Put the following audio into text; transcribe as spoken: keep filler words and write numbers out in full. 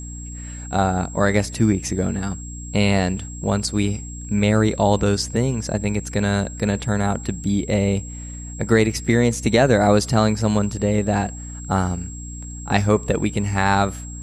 uh, or I guess two weeks ago now. And once we marry all those things, I think it's gonna gonna turn out to be a a great experience together. I was telling someone today that um, I hope that we can have